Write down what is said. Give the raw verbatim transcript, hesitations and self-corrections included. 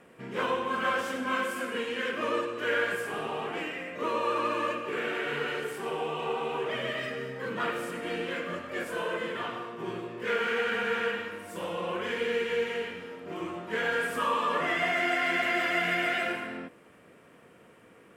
영원하신 말씀 위에 굳게 서리 굳게 서리 그 말씀 위에 굳게 서리라 굳게 서리 굳게 서리